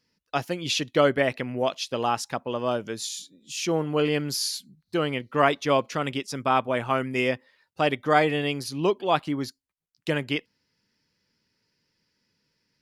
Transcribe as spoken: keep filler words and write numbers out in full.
I think you should go back and watch the last couple of overs. Sean Williams doing a great job trying to get Zimbabwe home there. Played a great innings. Looked like he was going to get